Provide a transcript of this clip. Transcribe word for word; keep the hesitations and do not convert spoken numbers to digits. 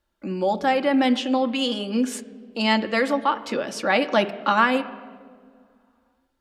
multidimensional beings, and there's a lot to us, right? Like I